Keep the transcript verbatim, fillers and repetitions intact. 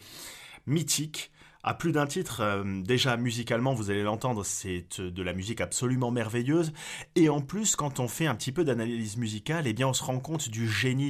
mythique. À plus d'un titre, euh, déjà musicalement, vous allez l'entendre, c'est de la musique absolument merveilleuse. Et en plus, quand on fait un petit peu d'analyse musicale, eh bien, on se rend compte du génie